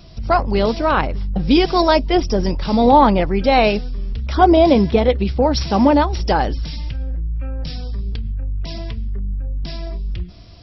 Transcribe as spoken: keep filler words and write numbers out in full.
front-wheel drive. A vehicle like this doesn't come along every day. Come in and get it before someone else does.